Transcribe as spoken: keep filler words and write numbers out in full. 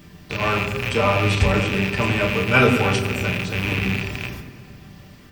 Our job is largely coming up with metaphors for things, and when